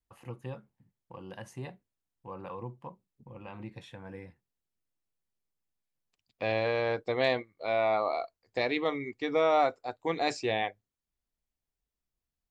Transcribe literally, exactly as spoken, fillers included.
أفريقيا ولا آسيا ولا أوروبا ولا أمريكا الشمالية؟ آه، تمام. آه، تقريبا كده هت- هتكون آسيا يعني.